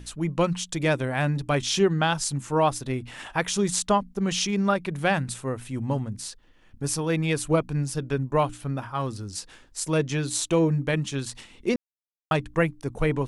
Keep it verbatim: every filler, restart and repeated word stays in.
We bunched together and, by sheer mass and ferocity, actually stopped the machine-like advance for a few moments. Miscellaneous weapons had been brought from the houses, sledges, stone benches. In might break the Quabo